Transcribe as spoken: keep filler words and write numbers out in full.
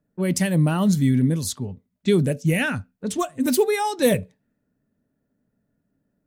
We attended Mounds View to middle school. Dude, that's, yeah, that's what, that's what we all did.